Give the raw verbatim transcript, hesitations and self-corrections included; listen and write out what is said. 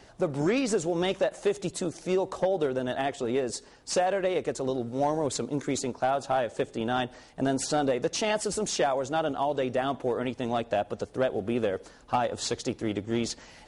The breezes will make that fifty-two feel colder than it actually is. Saturday, it gets a little warmer with some increasing clouds, high of fifty-nine. And then Sunday, the chance of some showers, not an all-day downpour or anything like that, but the threat will be there, high of sixty-three degrees.